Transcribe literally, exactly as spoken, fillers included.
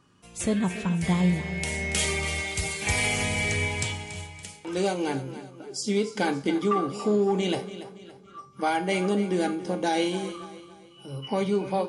สนับฟังได้เรื่องงานชีวิตการเป็นอยู่คู่นี่แหละว่าได้เงินเดือนเท่าใดเออพออยู่พอ